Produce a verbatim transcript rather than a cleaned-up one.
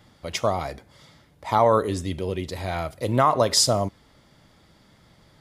a tribe. Power is the ability to have, and not like some